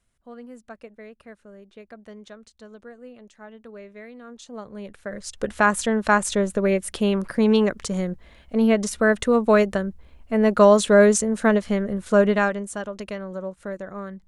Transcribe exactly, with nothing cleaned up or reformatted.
Holding his bucket very carefully, Jacob then jumped deliberately and trotted away very nonchalantly at first, but faster and faster as the waves came creaming up to him, and he had to swerve to avoid them, and the gulls rose in front of him and floated out and settled again a little further on.